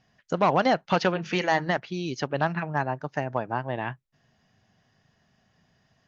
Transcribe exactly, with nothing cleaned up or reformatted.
จะบอกว่าเนี่ยพอเชลเป็นฟรีแลนซ์เนี่ยพี่เชลไปนั่งทำงานร้านกาแฟบ่อยมากเลยนะ